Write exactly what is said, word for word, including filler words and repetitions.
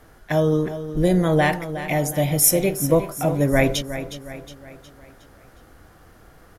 Elimelech as the Hasidic Book of the Righteous.